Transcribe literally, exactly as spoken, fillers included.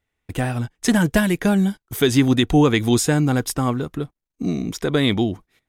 Karl, tu sais, dans le temps à l'école, là, vous faisiez vos dépôts avec vos scènes dans la petite enveloppe. Là. Hum, c'était bien beau.